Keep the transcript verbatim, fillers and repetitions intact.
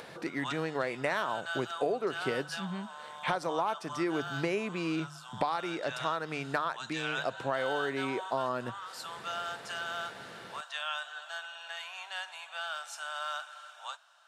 that you're doing right now with older kids mm-hmm. has a lot to do with maybe body autonomy not being a priority on